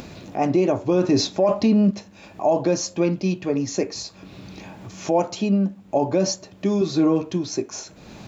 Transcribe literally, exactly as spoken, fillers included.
and date of birth is fourteenth August twenty twenty-six. fourteenth August two thousand twenty-six.